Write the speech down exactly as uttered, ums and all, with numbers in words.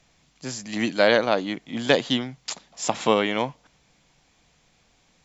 just leave it like that lah you you let him suffer you know